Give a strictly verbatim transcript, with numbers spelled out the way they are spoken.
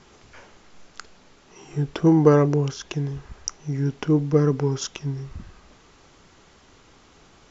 ютуб барбоскины ютуб барбоскины